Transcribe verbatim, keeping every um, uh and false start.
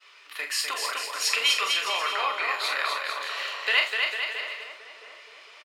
Textår. Skrik om det vardagliga. Berätt, berätt, berätt.